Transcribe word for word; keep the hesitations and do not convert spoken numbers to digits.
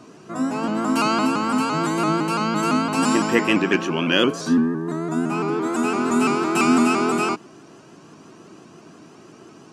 You can pick individual notes.